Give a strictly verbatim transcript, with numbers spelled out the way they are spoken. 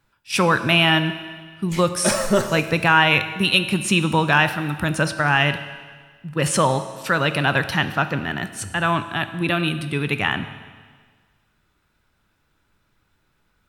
short man who looks like the guy, the inconceivable guy from The Princess Bride, whistle for like another ten fucking minutes. I don't, I, we don't need to do it again.